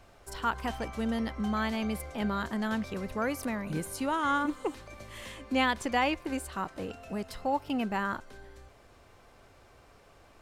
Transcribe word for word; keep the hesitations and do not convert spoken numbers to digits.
Heart Catholic Women. My name is Emma and I'm here with Rosemary. Yes, you are. Now, today for this Heartbeat, we're talking about